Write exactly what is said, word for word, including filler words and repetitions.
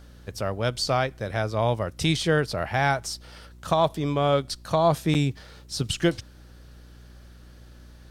It's our website that has all of our T-shirts, our hats, coffee mugs, coffee, subscription.